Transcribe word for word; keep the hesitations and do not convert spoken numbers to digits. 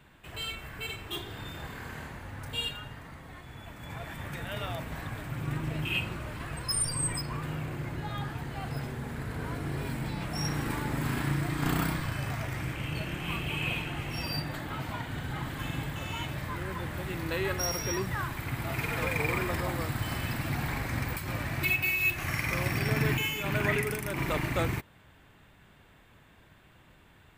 नई अनारकली बोर्ड लगा हुआ है। तो मिलेंगे किसी आने वाली वीडियो में, तब तक